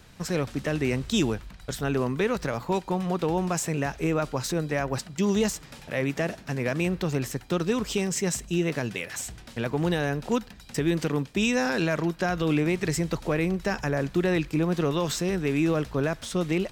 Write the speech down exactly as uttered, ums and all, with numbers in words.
del hospital de Yanquihue. Personal de bomberos trabajó con motobombas en la evacuación de aguas lluvias para evitar anegamientos del sector de urgencias y de calderas. En la comuna de Ancud se vio interrumpida la ruta doble u trescientos cuarenta a la altura del kilómetro doce debido al colapso del